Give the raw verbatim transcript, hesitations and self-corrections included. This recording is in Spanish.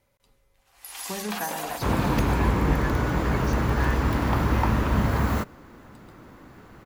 Fue educada en la escuela de Francia.